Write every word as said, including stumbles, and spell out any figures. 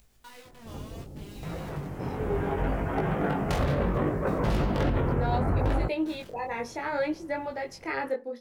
Nossa, e você tem que ir para Araxá antes de eu mudar de casa, porque